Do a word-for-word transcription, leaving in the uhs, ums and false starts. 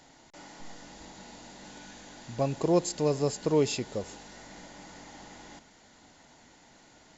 банкротство застройщиков